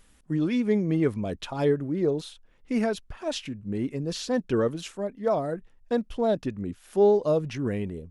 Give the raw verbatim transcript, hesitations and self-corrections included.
Relieving me of my tired wheels, he has pastured me in the center of his front yard and planted me full of geranium.